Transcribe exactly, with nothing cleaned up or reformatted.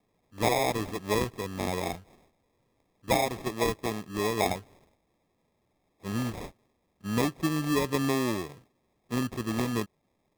God is at work in my life. God is at work in your life. And He's making you ever more into the image